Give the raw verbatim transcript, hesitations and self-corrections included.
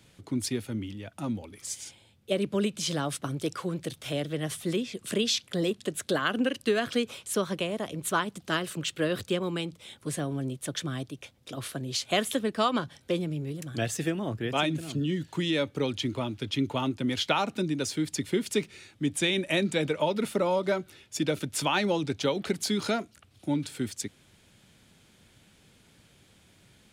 kommt sie eine Familie an Mollis. Ihre politische Laufbahn die kommt her, wenn ein frisch glättetes Glarnertüchli suchen gerne im zweiten Teil des Gesprächs die Moment, wo es auch mal nicht so geschmeidig gelaufen ist. Herzlich willkommen, Benjamin Müllemann. Merci vielmals. Bienvenue qui pro cinquanta cinquanta. Wir starten in das fünfzig fünfzig mit zehn Entweder-oder-Fragen. Sie dürfen zweimal den Joker ziehen und fünfzig.